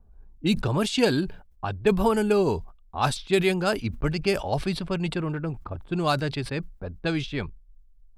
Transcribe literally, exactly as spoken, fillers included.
ఈ కమర్షియల్ అద్దె భవనంలో ఆశ్చర్యంగా ఇప్పటికే ఆఫీసు ఫర్నిచర్ ఉండటం ఖర్చును ఆదా చేసే పెద్ద విషయం.